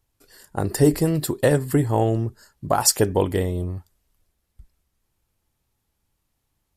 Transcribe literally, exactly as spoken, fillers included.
And taken to every home basketball game.